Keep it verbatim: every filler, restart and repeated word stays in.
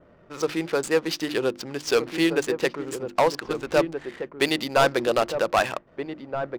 Es ist auf jeden Fall sehr wichtig, oder zumindest zu empfehlen, dass ihr Tackle Resistance ausgerüstet habt, wenn ihr die Nine-Bang-Granate dabei habt.